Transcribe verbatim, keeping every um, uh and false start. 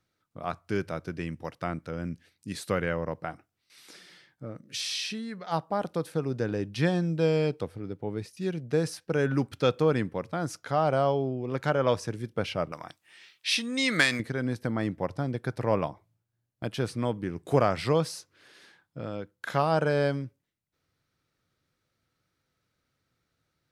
atât, atât de importantă în istoria europeană. Și apar tot felul de legende, tot felul de povestiri despre luptători importanți care, au, care l-au servit pe Charlemagne. Și nimeni, cred, nu este mai important decât Roland, acest nobil curajos care